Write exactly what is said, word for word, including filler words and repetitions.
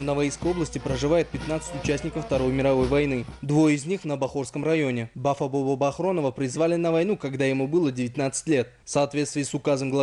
В Новоийской области проживает пятнадцать участников Второй мировой войны. Двое из них в Набахорском районе. Бафа Боба Бахронова призвали на войну, когда ему было девятнадцать лет. В соответствии с указом главы